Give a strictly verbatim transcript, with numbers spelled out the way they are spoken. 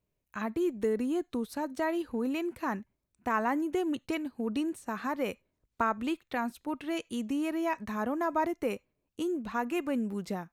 ᱟᱹᱰᱤ ᱫᱟᱹᱨᱭᱟᱹ ᱛᱩᱥᱟᱨ ᱡᱟᱹᱲᱤ ᱦᱩᱭ ᱞᱮᱱᱠᱷᱟᱱ ᱛᱟᱞᱟ ᱧᱤᱫᱟᱹ ᱢᱤᱫᱴᱟᱝ ᱦᱩᱰᱤᱧ ᱥᱟᱦᱟᱨ ᱨᱮ ᱯᱟᱵᱽᱞᱤᱠ ᱴᱨᱟᱱᱥᱯᱳᱨᱴ ᱨᱮ ᱤᱫᱤᱭᱮ ᱨᱮᱭᱟᱜ ᱫᱷᱟᱨᱚᱱᱟ ᱵᱟᱨᱮᱛᱮ ᱤᱧ ᱵᱷᱟᱜᱮ ᱵᱟᱹᱧ ᱵᱩᱡᱷᱼᱟ ᱾